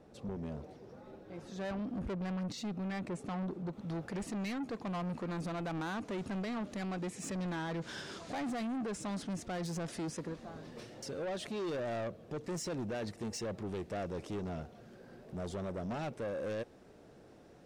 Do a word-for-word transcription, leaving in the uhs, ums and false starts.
nesse momento. Isso já é um, um problema antigo, né? A questão do, do, do crescimento econômico na Zona da Mata e também é o tema desse seminário. Quais ainda são os principais desafios, secretário? Eu acho que a potencialidade que tem que ser aproveitada aqui na, na Zona da Mata é